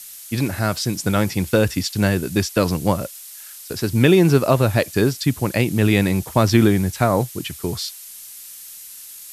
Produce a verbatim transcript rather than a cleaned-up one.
you didn't have since the nineteen thirties to know that this doesn't work. So it says millions of other hectares, two point eight million in KwaZulu-Natal, which of course